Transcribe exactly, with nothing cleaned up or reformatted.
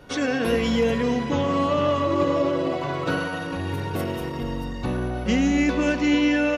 这也流光，一个的